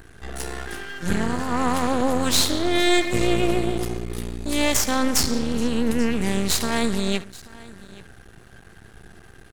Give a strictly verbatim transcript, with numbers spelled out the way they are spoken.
有时你也像情人山一